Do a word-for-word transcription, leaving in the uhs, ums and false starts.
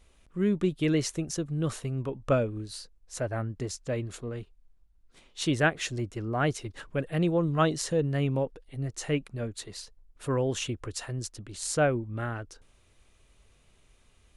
"Ruby Gillis thinks of nothing but bows," said Anne disdainfully. "She's actually delighted when anyone writes her name up in a take notice, for all she pretends to be so mad."